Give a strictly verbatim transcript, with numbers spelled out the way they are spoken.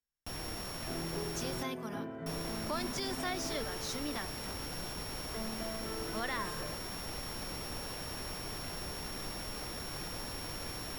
小さい頃昆虫採集が趣味だった。ほら